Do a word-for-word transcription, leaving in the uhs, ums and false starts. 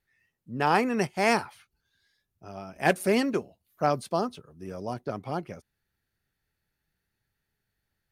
Nine and a half uh, at FanDuel, proud sponsor of the uh, Locked On podcast.